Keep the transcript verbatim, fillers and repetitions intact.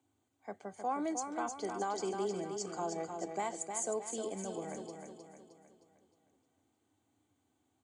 Her performance prompted Lotte Lehmann to call her the best Sophie in the world.